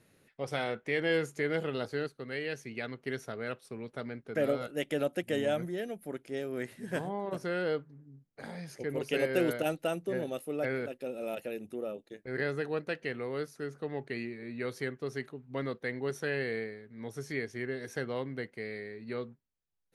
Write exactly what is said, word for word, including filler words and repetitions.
O sea, tienes, tienes relaciones con ellas y ya no quieres saber absolutamente Pero nada. de que no te de caían mujer. bien o por qué, güey. No, o sea, ay, es O que no porque no te sé. gustaban tanto, eh, nomás fue la, eh, la, ca- la calentura o qué. Es que haz de cuenta que luego es, es como que yo siento así, co- bueno, tengo ese, no sé si decir ese don de que yo